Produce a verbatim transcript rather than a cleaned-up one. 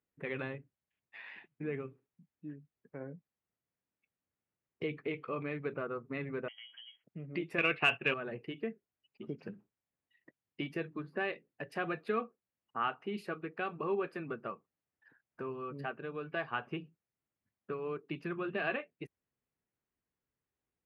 तगड़ा है। देखो, जी, हाँ। एक एक और मैं भी बता रहा हूँ मैं भी बता टीचर और छात्र वाला है, ठीक है? ठीक है। टीचर पूछता है, अच्छा बच्चों, हाथी शब्द का बहुवचन बताओ। तो छात्र बोलता है हाथी। तो टीचर बोलता है, अरे